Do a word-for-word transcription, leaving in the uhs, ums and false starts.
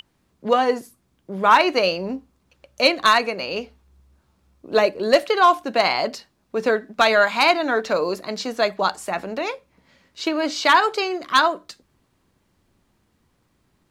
was writhing in agony, like lifted off the bed with her by her head and her toes, and she's like, what, seventy? She was shouting out